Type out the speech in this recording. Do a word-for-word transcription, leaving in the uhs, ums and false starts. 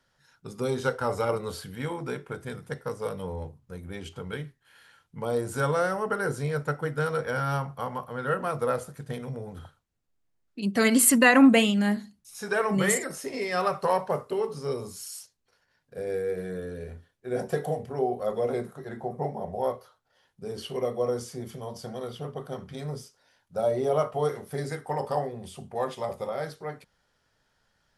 Os dois já casaram no civil, daí pretende até casar no, na igreja também. Mas ela é uma belezinha, tá cuidando, é a, a, a melhor madrasta que tem no mundo. Então eles se deram bem, né? Se deram bem, Nesse. assim, ela topa todas as. é, Ele até comprou, agora ele, ele comprou uma moto, daí eles foram agora esse final de semana, eles foram para Campinas, daí ela pô- fez ele colocar um suporte lá atrás para